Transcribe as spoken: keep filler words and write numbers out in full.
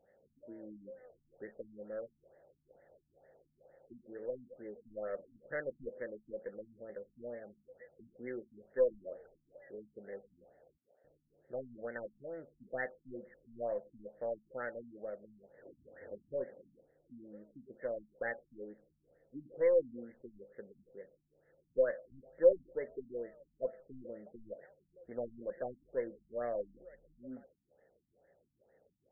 the Christian Miller, he relates to more eternity finish at the midpoint of Slam, confused with failure, with condition. Then when I changed the backstage wall to the false sign anywhere, I took the Supercharged backstage, you could use the submission, but you still expected it up to you know, in the backstage wall, you